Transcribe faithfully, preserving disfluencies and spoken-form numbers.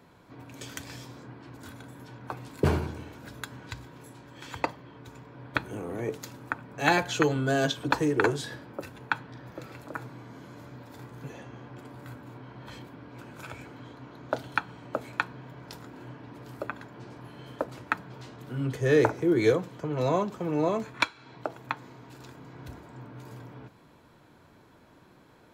All right, actual mashed potatoes. Okay, here we go. Coming along, coming along.